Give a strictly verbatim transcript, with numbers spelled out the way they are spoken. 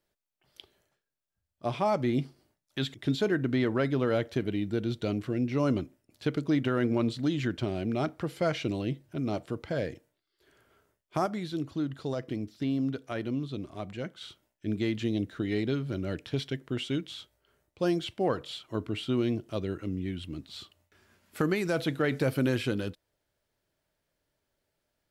A hobby is considered to be a regular activity that is done for enjoyment, typically during one's leisure time, not professionally and not for pay. Hobbies include collecting themed items and objects, engaging in creative and artistic pursuits, playing sports, or pursuing other amusements. For me, that's a great definition. It's